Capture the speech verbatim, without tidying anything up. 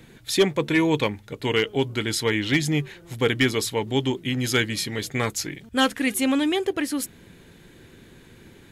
Всем патриотам, которые отдали свои жизни в борьбе за свободу и независимость нации. На открытии монумента присутствует